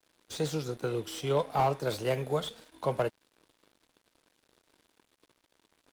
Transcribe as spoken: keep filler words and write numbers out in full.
processos de traducció a altres llengües, com per